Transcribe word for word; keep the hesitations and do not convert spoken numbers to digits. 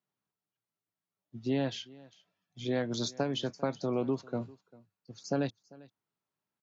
Wiesz, że jak zostawisz otwartą lodówkę, to wcale się